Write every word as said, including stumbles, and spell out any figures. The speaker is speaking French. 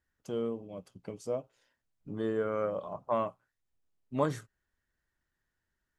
ou un truc comme ça. Mais euh, enfin, moi, je,